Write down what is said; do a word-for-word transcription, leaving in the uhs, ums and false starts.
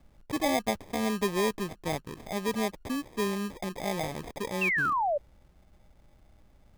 Could I have expanded the working status, I would have two firms and allies to aid me.